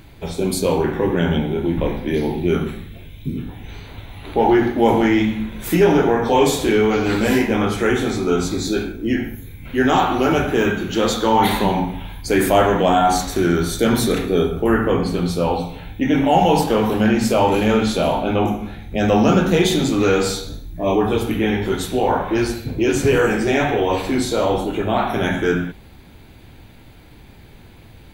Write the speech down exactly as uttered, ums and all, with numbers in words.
a stem cell reprogramming that we'd like to be able to do. What we, what we feel that we're close to, and there are many demonstrations of this, is that you, you're not limited to just going from, say, fibroblasts to stem cell, to pluripotent stem cells. You can almost go from any cell to any other cell. And the, and the limitations of this, uh, we're just beginning to explore. Is, is there an example of two cells which are not connected